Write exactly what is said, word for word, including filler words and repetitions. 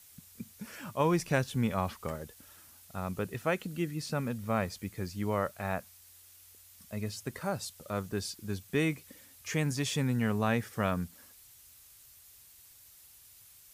Always catch me off guard. Uh, but if I could give you some advice, because you are at, I guess, the cusp of this this big transition in your life from